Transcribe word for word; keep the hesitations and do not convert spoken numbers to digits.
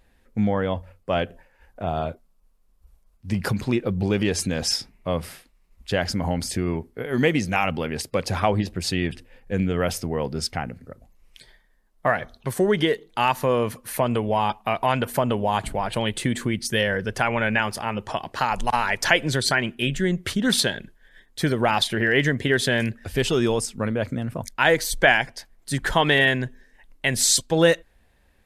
memorial, but uh, the complete obliviousness of Jackson Mahomes to, or maybe he's not oblivious, but to how he's perceived in the rest of the world is kind of incredible. All right, before we get off of fun to watch, uh, on to fun to watch, watch, only two tweets there that I want to announce on the pod live. Titans are signing Adrian Peterson to the roster here. Adrian Peterson, officially the oldest running back in the N F L. I expect to come in and split